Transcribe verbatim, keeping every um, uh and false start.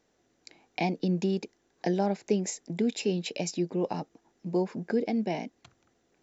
and indeed a lot of things do change as you grow up both good and bad